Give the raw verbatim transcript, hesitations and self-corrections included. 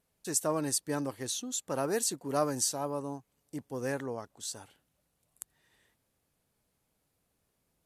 estaban espiando a Jesús para ver si curaba en sábado y poderlo acusar.